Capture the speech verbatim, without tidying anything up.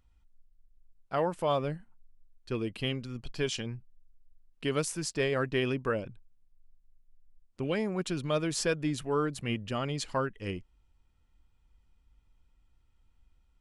Our Father, till they came to the petition, give us this day our daily bread. The way in which his mother said these words made Johnny's heart ache.